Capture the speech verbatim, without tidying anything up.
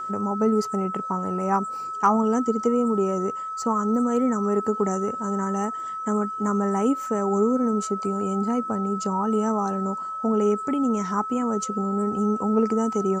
Mobile use பண்ணிகிட்டு இருப்பாங்க இல்லையா, அவங்களெலாம் திருத்தவே முடியாது. ஸோ அந்த மாதிரி நம்ம இருக்கக்கூடாது. அதனால் நம்ம நம்ம லைஃப்பை ஒரு ஒரு நிமிஷத்தையும் என்ஜாய் பண்ணி ஜாலியாக வாழணும். உங்களை எப்படி நீங்கள் ஹாப்பியாக வச்சுக்கணுன்னு நீ உங்களுக்கு தான் தெரியும்.